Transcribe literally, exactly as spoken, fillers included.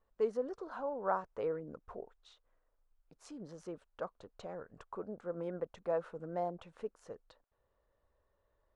There's a little hole right there in the porch. It seems as if Doctor Tarrant couldn't remember to go for the man to fix it.